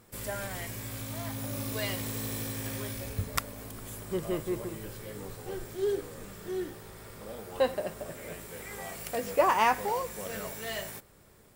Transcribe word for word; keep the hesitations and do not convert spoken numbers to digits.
done with everything. Has she got apples? What is this?